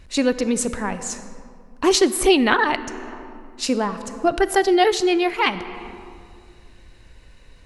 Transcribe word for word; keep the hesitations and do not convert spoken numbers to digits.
She looked at me surprised. I should say not. She laughed. What put such a notion in your head?